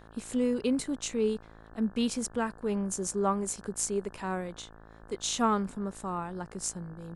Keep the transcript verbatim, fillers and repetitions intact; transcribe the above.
He flew into a tree and beat his black wings as long as he could see the carriage, that shone from afar like a sunbeam.